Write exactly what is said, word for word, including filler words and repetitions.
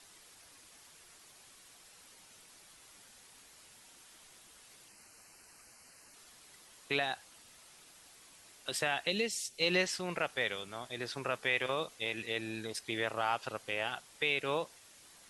Cla- o sea, él es, él es un rapero, ¿no? Él es un rapero, él, él escribe raps, rapea, pero